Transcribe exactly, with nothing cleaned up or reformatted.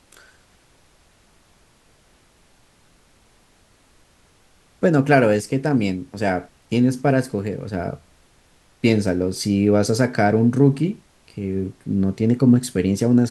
Bueno, claro, es que también, o sea, tienes para escoger, o sea, piénsalo, si vas a sacar un rookie que no tiene como experiencia aún